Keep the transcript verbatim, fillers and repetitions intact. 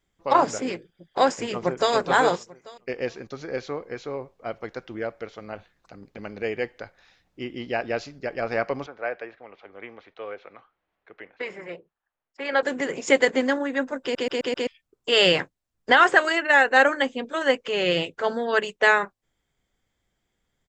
Oh, Paulina. sí, oh, sí, por Entonces, todos lados. entonces, e- es, entonces eso, eso afecta tu vida personal tam- de manera directa. Y, y ya, ya, sí- ya, ya, o sea, ya podemos entrar a detalles como los algoritmos y todo eso, ¿no? ¿Qué opinas? Sí, sí, sí. Sí, no te entiendo. Y se te entiende muy bien porque que, que, que, que, que- nada más te voy a da- dar un ejemplo de que como ahorita